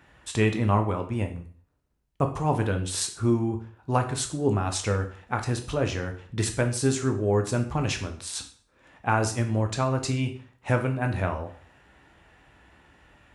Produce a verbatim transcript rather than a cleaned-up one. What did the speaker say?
interested in our well-being. A providence who, like a schoolmaster, at his pleasure dispenses rewards and punishments, as immortality, heaven and hell.